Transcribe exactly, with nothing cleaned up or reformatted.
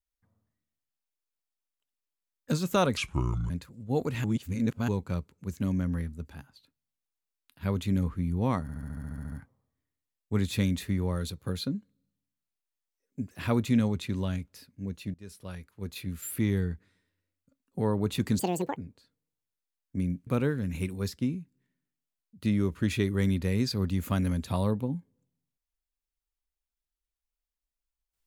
As a thought experiment, what would happen if I woke up with no memory of the past? How would you know who you are? Would it change who you are as a person? How would you know what you liked, what you dislike, what you fear, or what you consider as important? I mean, butter and hate whiskey? Do you appreciate rainy days, or do you find them intolerable?